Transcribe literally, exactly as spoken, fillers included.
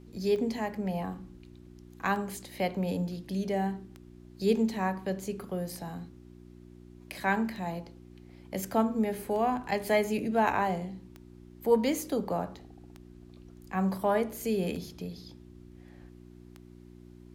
Jeden Tag mehr. Angst fährt mir in die Glieder, jeden Tag wird sie größer. Krankheit, es kommt mir vor, als sei sie überall. Wo bist du, Gott? Am Kreuz sehe ich dich.